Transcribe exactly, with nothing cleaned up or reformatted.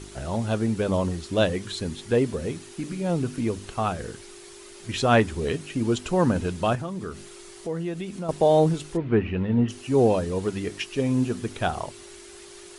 Well, having been on his legs since daybreak, he began to feel tired, besides which he was tormented by hunger, for he had eaten up all his provision in his joy over the exchange of the cow.